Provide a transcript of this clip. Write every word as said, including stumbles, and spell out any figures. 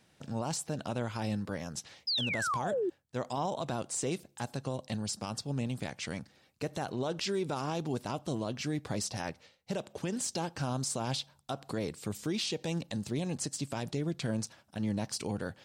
less than other high-end brands. And the best part? They're all about safe, ethical, and responsible manufacturing. Get that luxury vibe without the luxury price tag. Hit up quince.com slash upgrade for free shipping and three sixty-five day returns on your next order.